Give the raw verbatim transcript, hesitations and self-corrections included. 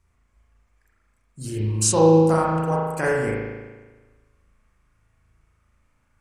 鹽酥丹骨雞翼